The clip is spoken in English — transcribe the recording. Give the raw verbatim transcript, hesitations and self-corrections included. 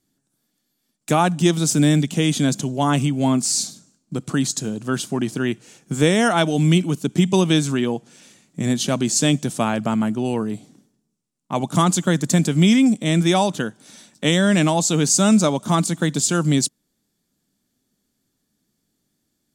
God gives us an indication as to why he wants the priesthood. Verse forty-three, there I will meet with the people of Israel, and it shall be sanctified by my glory. I will consecrate the tent of meeting and the altar. Aaron and also his sons I will consecrate to serve me as